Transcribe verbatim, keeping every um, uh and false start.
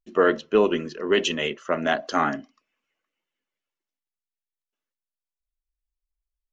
Williamsburg's buildings originate from that time.